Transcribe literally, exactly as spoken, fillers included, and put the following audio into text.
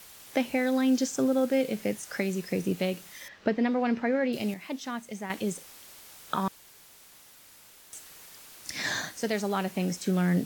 the hairline just a little bit if it's crazy, crazy big. But the number one priority in your headshots is that is on. So there's a lot of things to learn